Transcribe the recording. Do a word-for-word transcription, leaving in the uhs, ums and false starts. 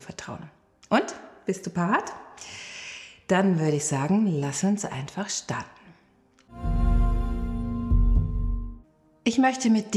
vertrauen. Und? Bist du parat? Dann würde ich sagen, lass uns einfach starten. Ich möchte mit